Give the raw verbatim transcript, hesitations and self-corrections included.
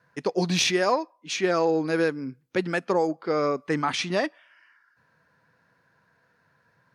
Je to odišiel, išiel, neviem, päť metrov k tej mašine